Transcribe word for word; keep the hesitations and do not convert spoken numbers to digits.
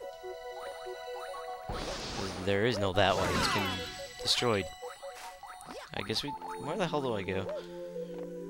There is no that way. It's been destroyed. I guess we... Where the hell do I go?